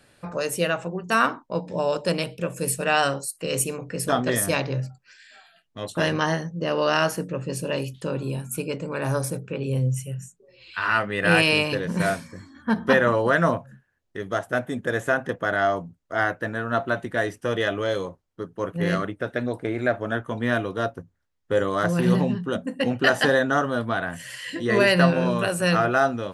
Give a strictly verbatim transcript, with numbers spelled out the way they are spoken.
podés ir a la facultad o, o tenés profesorados, que decimos que son También, terciarios. Yo ok. además de abogada soy profesora de historia, así que tengo las dos experiencias. Ah, mira, qué Eh, interesante. Pero bueno, es bastante interesante para ah, tener una plática de historia luego, p- porque eh, ahorita tengo que irle a poner comida a los gatos. Pero ha sido un, bueno, pla- un placer enorme, Mara. Y ahí bueno, un estamos placer. hablando.